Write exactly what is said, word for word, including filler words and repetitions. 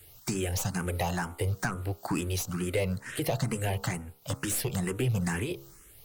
yang sangat mendalam tentang buku ini sendiri, dan kita akan dengarkan episod yang lebih menarik